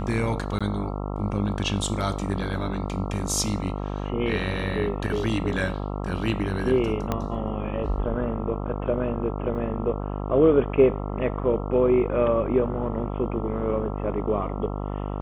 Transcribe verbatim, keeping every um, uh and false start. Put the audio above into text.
video che poi vengono puntualmente censurati, degli allevamenti intensivi. Sì, è sì, terribile, sì. terribile vedere. Sì, no, no, è tremendo, è tremendo, è tremendo. Ma quello perché, ecco, poi uh, io mo non so tu come lo pensi al riguardo.